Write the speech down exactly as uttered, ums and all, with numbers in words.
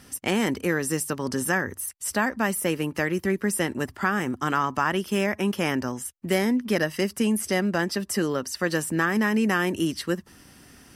and irresistible desserts. Start by saving thirty-three percent with Prime on all body care and candles. Then get a fifteen-stem bunch of tulips for just nine ninety-nine each with